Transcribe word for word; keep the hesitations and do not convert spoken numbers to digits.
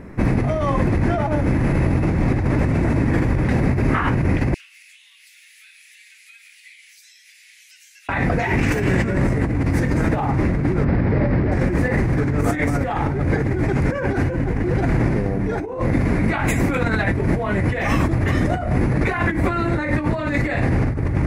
Got me feeling like the one again. Got me feeling like the one again.